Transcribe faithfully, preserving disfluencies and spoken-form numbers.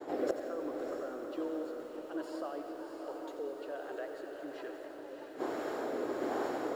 home of the crown jewels and a site of torture and execution.